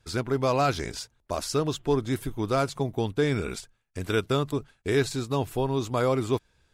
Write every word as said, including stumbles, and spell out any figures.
Exemplo, embalagens. Passamos por dificuldades com containers. Entretanto, estes não foram os maiores